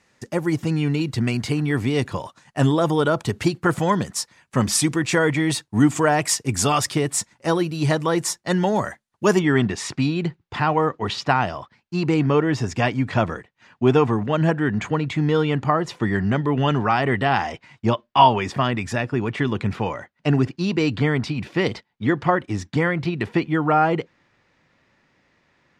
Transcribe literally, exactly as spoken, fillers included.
Everything you need to maintain your vehicle and level it up to peak performance, from superchargers, roof racks, exhaust kits, L E D headlights, and more. Whether you're into speed, power, or style, eBay Motors has got you covered. With over one hundred twenty-two million parts for your number one ride or die, you'll always find exactly what you're looking for. And with eBay Guaranteed Fit, your part is guaranteed to fit your ride